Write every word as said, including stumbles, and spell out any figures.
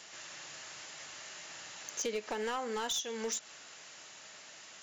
телеканал наше мужское